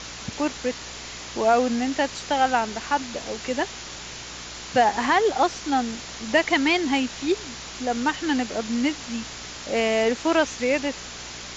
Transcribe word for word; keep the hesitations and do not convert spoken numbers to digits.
كوربريت او ان انت تشتغل عند حد او كده. فهل اصلا ده كمان هيفيد لما احنا نبقى بندي فرص ريادة